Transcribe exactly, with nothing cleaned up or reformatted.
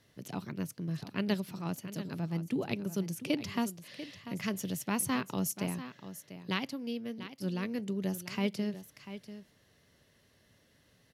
wird es auch anders gemacht. Auch andere Voraussetzungen. Aber wenn du ein gesundes Kind hast, dann kannst du das Wasser aus der Leitung nehmen, solange du das kalte